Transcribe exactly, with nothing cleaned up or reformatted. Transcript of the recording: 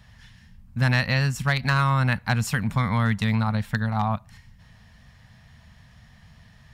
than it is right now. And at, at a certain point when we were doing that, I figured out